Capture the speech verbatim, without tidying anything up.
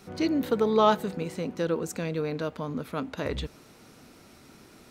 Didn't for the life of me think that it was going to end up on the front page.